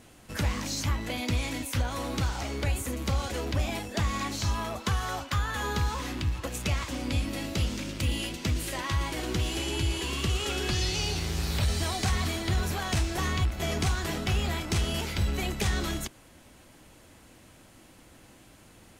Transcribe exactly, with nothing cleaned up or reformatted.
Crash happening in slow-mo, racing for the whiplash. Oh, oh, oh, what's gotten into me deep inside of me? Nobody knows what I'm like, they wanna be like me. Think I'm on